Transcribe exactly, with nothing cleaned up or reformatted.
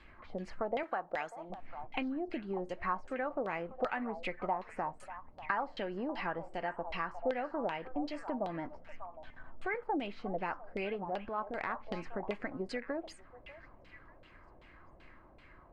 for their web browsing, and you could use a password override for unrestricted access. I'll show you how to set up a password override in just a moment. For information about creating web blocker actions for different user groups,